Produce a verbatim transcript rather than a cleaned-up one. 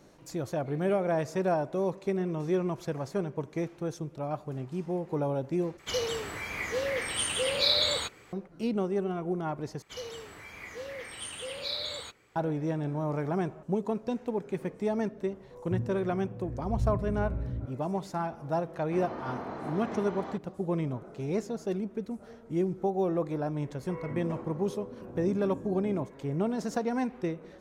Sí, o sea, primero agradecer a todos quienes nos dieron observaciones, porque esto es un trabajo en equipo, colaborativo, y nos dieron alguna apreciación hoy día en el nuevo reglamento. Muy contento porque efectivamente con este reglamento vamos a ordenar y vamos a dar cabida a nuestros deportistas puconinos, que ese es el ímpetu y es un poco lo que la administración también nos propuso, pedirle a los puconinos que no necesariamente